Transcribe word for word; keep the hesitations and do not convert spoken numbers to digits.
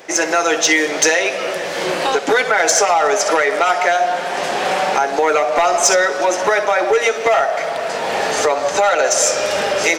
It's another June day. The broodmare sire is Grey Maca, and Moyloch Bouncer was bred by William Burke from Thurles in